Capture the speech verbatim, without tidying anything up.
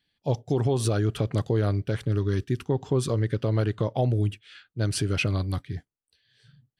akkor hozzájuthatnak olyan technológiai titkokhoz, amiket Amerika amúgy nem szívesen adnak ki.